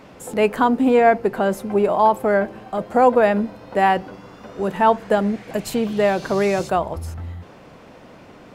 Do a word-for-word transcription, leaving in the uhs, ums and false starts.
They come here because we offer a program that would help them achieve their career goals.